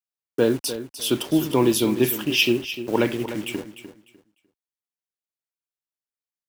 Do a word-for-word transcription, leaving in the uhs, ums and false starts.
Belt se trouve dans les zones défrichées pour l'agriculture.